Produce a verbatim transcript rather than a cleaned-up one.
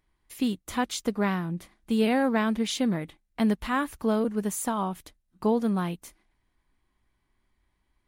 feet touched the ground, the air around her shimmered, and the path glowed with a soft, golden light.